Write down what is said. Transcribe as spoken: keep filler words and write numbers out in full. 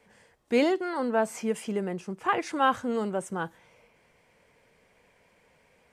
bilden und was hier viele Menschen falsch machen und was man